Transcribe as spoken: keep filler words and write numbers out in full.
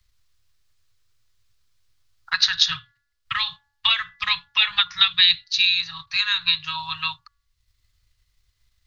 अच्छा अच्छा। Proper proper मतलब एक चीज होती है ना कि जो वो लोग